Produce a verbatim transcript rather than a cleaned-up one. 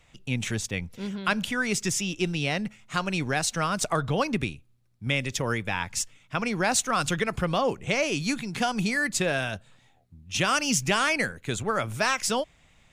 Interesting. Mm-hmm. I'm curious to see in the end how many restaurants are going to be mandatory vax. How many restaurants are going to promote, hey, you can come here to Johnny's Diner because we're a vax only.